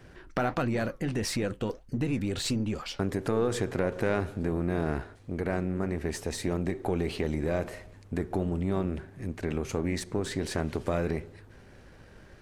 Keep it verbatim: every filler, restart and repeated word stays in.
para paliar el desierto de vivir sin Dios. Ante todo se trata de una gran manifestación de colegialidad, de comunión entre los obispos y el Santo Padre.